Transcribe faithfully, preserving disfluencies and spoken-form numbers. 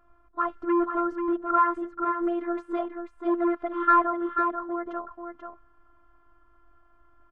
Like three crows beneath the grass's ground made her say, her say, even if it had only had a cordial, cordial.